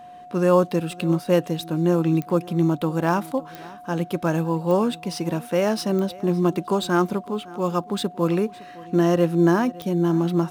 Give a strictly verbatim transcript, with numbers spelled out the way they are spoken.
σπουδαιότερους σκηνοθέτες στο νέο ελληνικό κινηματογράφο, αλλά και παραγωγός και συγγραφέας, ένας πνευματικός άνθρωπος που αγαπούσε πολύ να ερευνά και να μας μαθαίνει